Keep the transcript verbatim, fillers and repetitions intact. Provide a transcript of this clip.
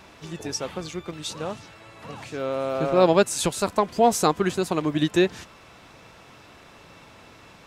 mobilité, ça va pas se jouer comme Lucina. Donc, euh... en fait, sur certains points, c'est un peu Lucina sur la mobilité.